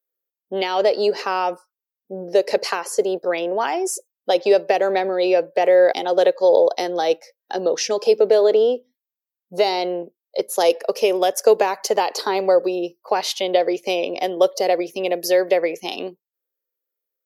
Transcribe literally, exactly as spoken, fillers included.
now that you have the capacity brain-wise, like you have better memory, you have better analytical and like emotional capability, then it's like, okay, let's go back to that time where we questioned everything and looked at everything and observed everything.